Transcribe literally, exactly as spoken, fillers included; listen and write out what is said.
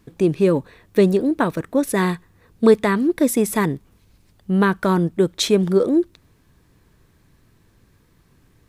tìm hiểu về những bảo vật quốc gia, mười tám cây di sản mà còn được chiêm ngưỡng